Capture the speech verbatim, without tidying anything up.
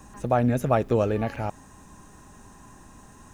สบายเนื้อสบายตัวเลยนะครับ